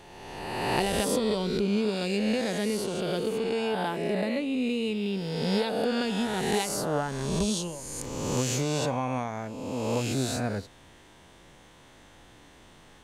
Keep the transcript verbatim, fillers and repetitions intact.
à la personne d'Anthony Wangende Razane Sosa de Bonjour. Bonjour, maman. Bonjour.